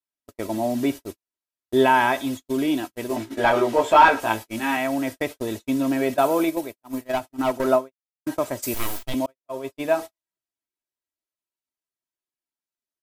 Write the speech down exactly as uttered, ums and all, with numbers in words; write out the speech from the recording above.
porque como hemos visto, la insulina, perdón, la glucosa alta al final es un efecto del síndrome metabólico que está muy relacionado con la obesidad. Entonces, si reducimos esta obesidad,